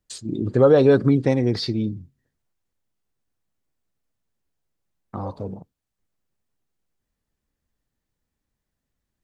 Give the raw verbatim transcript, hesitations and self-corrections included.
انت بقى بيعجبك مين تاني غير شيرين؟ اه طبعا.